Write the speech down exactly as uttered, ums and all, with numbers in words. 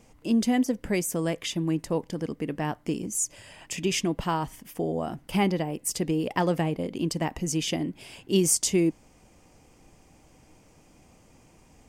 In terms of pre-selection, we talked a little bit about this traditional path for candidates to be elevated into that position is to